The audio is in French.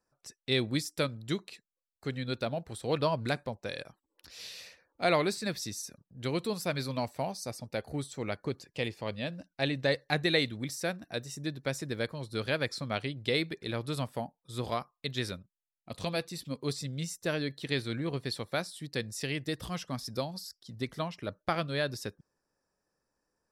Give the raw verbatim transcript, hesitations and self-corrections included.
et Winston Duke, connu notamment pour son rôle dans Black Panther. Alors, le synopsis. De retour dans sa maison d'enfance, à Santa Cruz sur la côte californienne, Adelaide Wilson a décidé de passer des vacances de rêve avec son mari, Gabe, et leurs deux enfants, Zora et Jason. Un traumatisme aussi mystérieux qu'irrésolu refait surface suite à une série d'étranges coïncidences qui déclenchent la paranoïa de cette